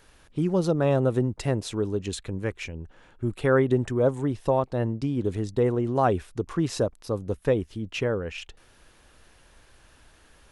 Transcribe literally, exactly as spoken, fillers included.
He was a man of intense religious conviction, who carried into every thought and deed of his daily life the precepts of the faith he cherished.